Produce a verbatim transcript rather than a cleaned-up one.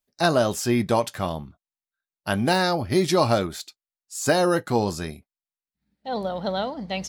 L L C dot com. And now, here's your host, Sarah Causey. Hello, hello, and thanks